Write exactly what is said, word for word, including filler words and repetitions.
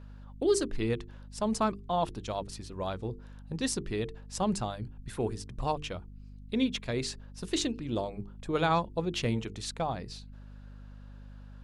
Always appeared sometime after Jarvis's arrival and disappeared sometime before his departure, in each case sufficiently long to allow of a change of disguise.